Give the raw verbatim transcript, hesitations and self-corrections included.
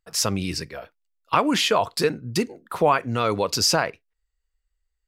some years ago. I was shocked and didn't quite know what to say.